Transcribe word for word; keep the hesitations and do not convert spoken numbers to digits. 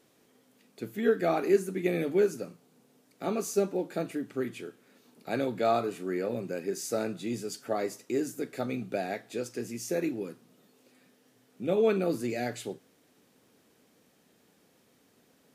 To fear God is the beginning of wisdom. I'm a simple country preacher. I know God is real and that his son, Jesus Christ, is the coming back just as he said he would. No one knows the actual